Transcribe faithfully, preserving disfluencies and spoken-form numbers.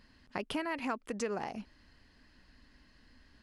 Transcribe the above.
I cannot help the delay.